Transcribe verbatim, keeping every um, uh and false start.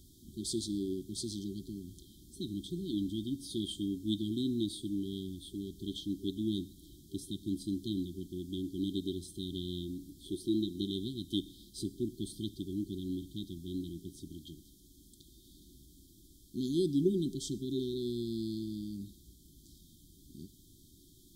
qualsiasi, qualsiasi giocatore. Sì, concedere un giudizio su Guidolin e sul, sul tre cinque due che sta consentendo proprio ai bianconeri di restare su standard elevati, seppur costretti comunque dal mercato a vendere pezzi pregiati. Ma io di lui ne posso parlare